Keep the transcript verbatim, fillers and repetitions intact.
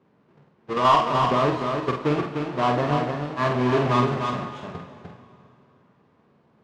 Block enjoys cooking, gardening and reading non-fiction.